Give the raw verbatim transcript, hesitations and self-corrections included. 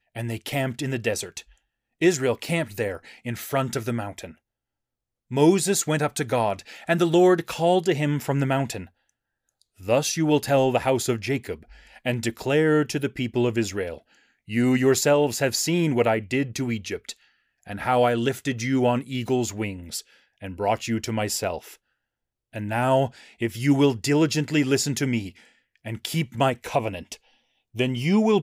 And they camped in the desert. Israel camped there in front of the mountain. Moses went up to God, and the Lord called to him from the mountain. Thus you will tell the house of Jacob, and declare to the people of Israel, You yourselves have seen what I did to Egypt, and how I lifted you on eagle's wings, and brought you to myself. And now, if you will diligently listen to me, and keep my covenant, then you will